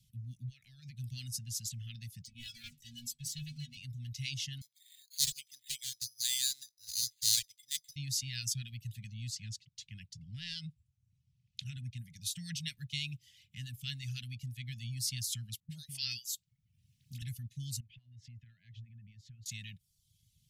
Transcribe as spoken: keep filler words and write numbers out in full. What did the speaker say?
what are the components of the system, how do they fit together, and then specifically the implementation. How do we configure the LAN uh, side to connect to the U C S? How do we configure the U C S to connect to the LAN? How do we configure the storage networking? And then finally, how do we configure the U C S service profiles, the different pools and policies that are actually going to be associated